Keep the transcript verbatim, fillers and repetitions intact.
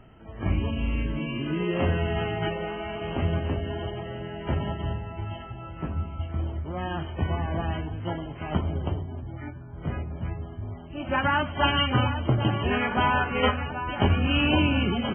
He got outside.